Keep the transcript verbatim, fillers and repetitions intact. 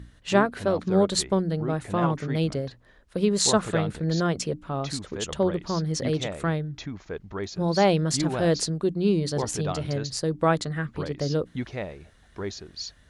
Jacques felt more desponding by far than they did, for he was suffering from the night he had passed, which told upon his aged frame, while they must have heard some good news, as it seemed to him, so bright and happy did they look. U K braces.